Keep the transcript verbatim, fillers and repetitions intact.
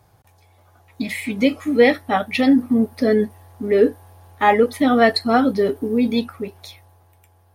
Il fut découvert par John Compton le à l'observatoire de Reedy Creek.